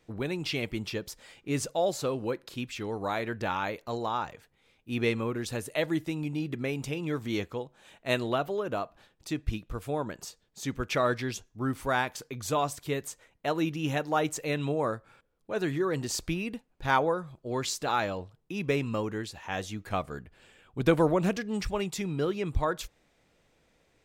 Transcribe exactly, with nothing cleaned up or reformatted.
Winning championships is also what keeps your ride or die alive. eBay Motors has everything you need to maintain your vehicle and level it up to peak performance. Superchargers, roof racks, exhaust kits, L E D headlights, and more. Whether you're into speed, power, or style, eBay Motors has you covered. With over one hundred twenty-two million parts